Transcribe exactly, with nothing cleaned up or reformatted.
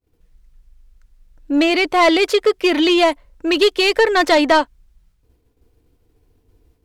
मेरे थैले च इक किरली ऐ। मिगी केह् करना चाहिदा?